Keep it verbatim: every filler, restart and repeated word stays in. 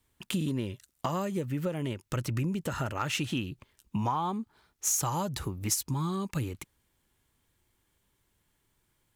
कीने आयविवरणे प्रतिबिम्बितः राशिः मां साधु विस्मापयति।